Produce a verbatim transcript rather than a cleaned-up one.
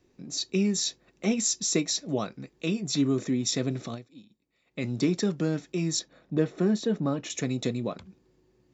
is S six one eight zero three seven five E and date of birth is the first of March twenty twenty-one.